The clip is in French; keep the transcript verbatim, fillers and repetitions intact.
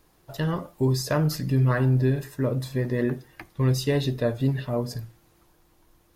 Il appartient au Samtgemeinde Flottwedel, dont le siège est à Wienhausen.